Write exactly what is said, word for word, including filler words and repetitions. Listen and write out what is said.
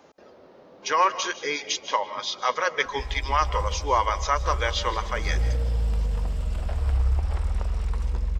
George H. Thomas avrebbe continuato la sua avanzata verso Lafayette.